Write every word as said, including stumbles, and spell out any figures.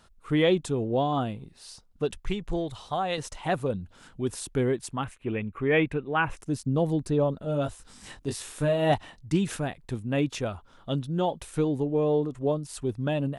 Creator wise, that peopled highest heaven with spirits masculine, create at last this novelty on earth, this fair defect of nature, and not fill the world at once with men and